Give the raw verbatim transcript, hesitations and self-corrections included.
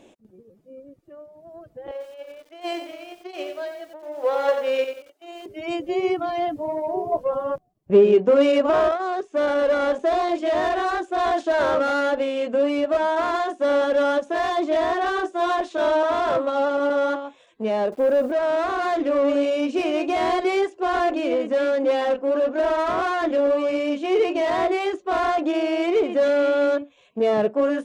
Vidui vasara sejera sashama, vidui vasara sejera sashama. Nerkur braliui žirgelis pagirdė, nerkur braliui žirgelis pagirdė, nerkur